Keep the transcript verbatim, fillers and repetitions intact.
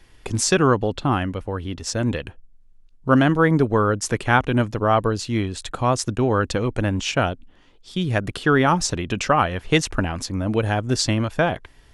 considerable time before he descended. Remembering the words the captain of the robbers used to cause the door to open and shut, he had the curiosity to try if his pronouncing them would have the same effect.